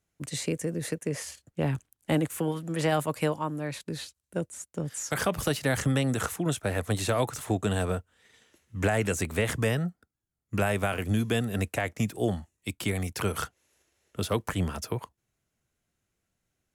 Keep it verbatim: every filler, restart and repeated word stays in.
om te zitten. Dus het is, ja. En ik voel mezelf ook heel anders. Dus dat, dat... Maar grappig dat je daar gemengde gevoelens bij hebt. Want je zou ook het gevoel kunnen hebben, blij dat ik weg ben. Blij waar ik nu ben en ik kijk niet om. Ik keer niet terug. Dat is ook prima, toch?